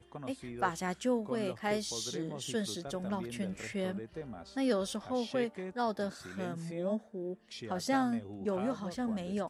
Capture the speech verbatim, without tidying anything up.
哎，大家就会开始顺时钟绕圈圈，那有的时候会绕得很模糊，好像有又好像没有，